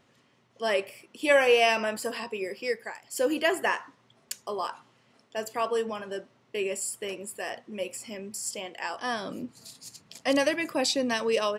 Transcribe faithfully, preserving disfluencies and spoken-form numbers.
like, here I am, I'm so happy you're here cry. So he does that a lot. That's probably one of the biggest things that makes him stand out. Um, another big question that we always